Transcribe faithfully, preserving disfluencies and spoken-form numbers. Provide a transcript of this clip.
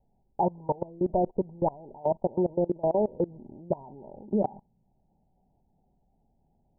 a boy that's a giant elephant in the window is maddening. Yeah.